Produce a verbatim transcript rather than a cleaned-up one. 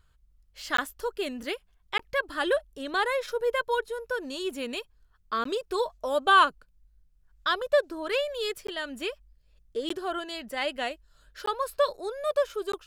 স্বাস্থ্যকেন্দ্রে একটা ভালো এমআরআই সুবিধা পর্যন্ত নেই জেনে আমি তো অবাক! আমি তো ধরেই নিয়েছিলাম যে এই ধরনের জায়গায় সমস্ত উন্নত সুযোগ